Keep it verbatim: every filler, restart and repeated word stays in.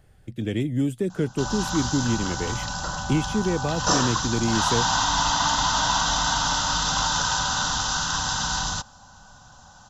emeklileri yüzde kırk dokuz virgül yirmi beş, işçi ve Bağkur emeklileri ise